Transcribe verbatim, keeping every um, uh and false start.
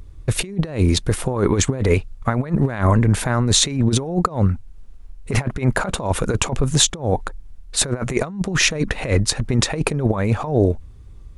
A few days before it was ready, I went round and found the seed was all gone. It had been cut off at the top of the stalk, so that the umbel-shaped heads had been taken away whole.